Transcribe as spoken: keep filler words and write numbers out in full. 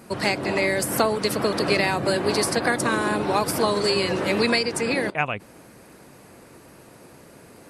Packed in there, so difficult to get out, but we just took our time, walked slowly, and, and we made it to here. Alec.